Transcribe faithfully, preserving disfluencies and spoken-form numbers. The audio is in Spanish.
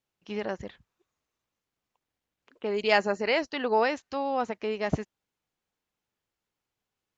quisiera hacer? ¿Qué dirías? Hacer esto y luego esto, hasta que digas, "Es-